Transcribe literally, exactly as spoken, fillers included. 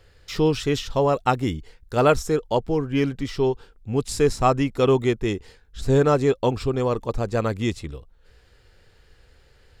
show শেষ হওয়ার আগেই কালার্সের অপর রিয়েলিটি শো মুঝসে শাদি করোগেতে শেহনাজের অংশ নেওয়ার কথা জানা গিয়েছিল